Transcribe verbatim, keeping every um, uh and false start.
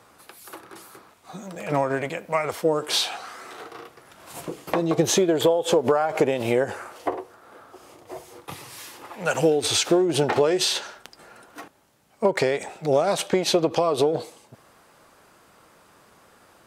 in order to get by the forks. And you can see there's also a bracket in here that holds the screws in place. Okay, the last piece of the puzzle